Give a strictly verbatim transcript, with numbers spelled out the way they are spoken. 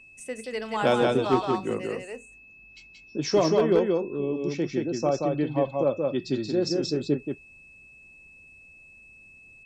İstediklerim varsa devam ederiz. E şu, anda şu anda yok. yok. Bu, bu şekilde, şekilde sakin bir hafta geçireceğiz. geçireceğiz.